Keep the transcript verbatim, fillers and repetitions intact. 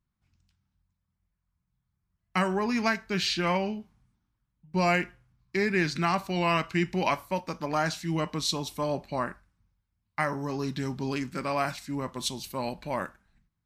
I really like the show, but it is not for a lot of people. I felt that the last few episodes fell apart. I really do believe that the last few episodes fell apart.